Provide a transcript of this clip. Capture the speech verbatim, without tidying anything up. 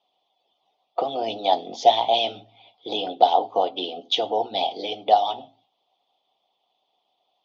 Có người nhận ra em, liền bảo gọi điện cho bố mẹ lên đón.